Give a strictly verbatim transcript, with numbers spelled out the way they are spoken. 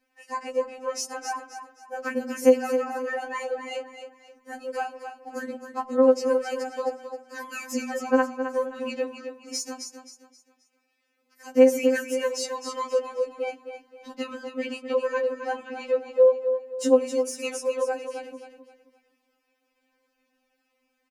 だけで見ましたが、なかなか正解がわからないので、何か他にアプローチがないかと考えついたのが、どんなギルギルでした。家庭生活や仕事などの分で、とてもメリットがある普段のギルギルを調理をつけることができる。